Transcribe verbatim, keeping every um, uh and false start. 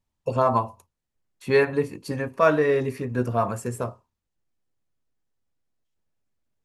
Drama. Tu aimes les, tu n'aimes pas les, les films de drama, c'est ça?